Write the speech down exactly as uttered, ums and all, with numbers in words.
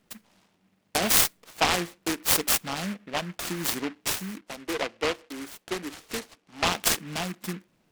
S five eight six nine one two zero P and date of birth is twenty-fifth March nineteen